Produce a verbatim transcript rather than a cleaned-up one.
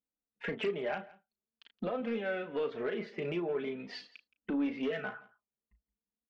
Virginia, Landrieu was raised in New Orleans, Louisiana.